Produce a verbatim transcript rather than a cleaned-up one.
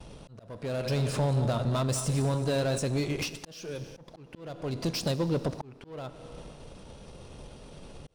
Popiera Jane Fonda, mamy Stevie Wondera, jest jakby też popkultura polityczna i w ogóle popkultura